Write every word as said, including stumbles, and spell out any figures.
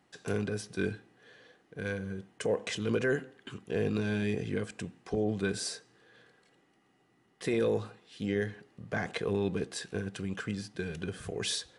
and that's the uh, torque limiter, and uh, you have to pull this tail here back a little bit uh, to increase the, the force.